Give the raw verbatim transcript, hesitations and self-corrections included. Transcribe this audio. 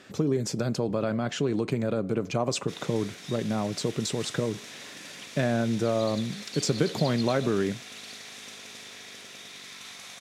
completely incidental, but I'm actually looking at a bit of JavaScript code right now. It's open source code. And um, it's a Bitcoin library.